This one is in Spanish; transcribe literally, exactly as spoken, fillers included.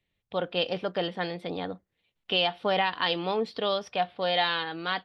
porque es lo que les han enseñado, que afuera hay monstruos, que afuera matan